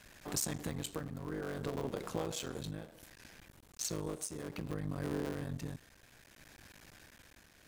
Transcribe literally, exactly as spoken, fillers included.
The same thing as bringing the rear end a little bit closer, isn't it? So let's see, I can bring my rear end in.